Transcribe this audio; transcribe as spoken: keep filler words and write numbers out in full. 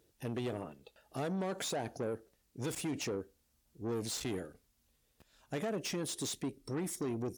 and beyond. I'm Mark Sackler. The future lives here. I got a chance to speak briefly with